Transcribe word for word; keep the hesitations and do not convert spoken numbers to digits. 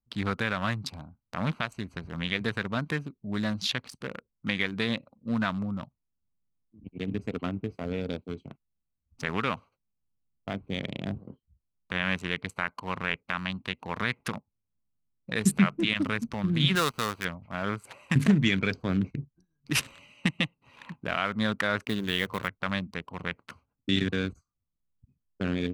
Quijote de la Mancha. Está muy fácil, socio. Miguel de Cervantes, William Shakespeare, Miguel de Unamuno. Miguel de Cervantes Saavedra, socio. ¿Seguro? Para que veas. Déjeme decirle que está correctamente correcto. Está bien respondido, socio. Bien respondido. Le va a dar miedo cada vez que yo le diga correctamente, correcto. Sí, es... Pero mire,